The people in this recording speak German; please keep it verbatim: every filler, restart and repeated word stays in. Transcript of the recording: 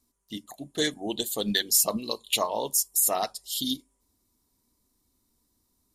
Die Gruppe wurde von dem Sammler Charles Saatchi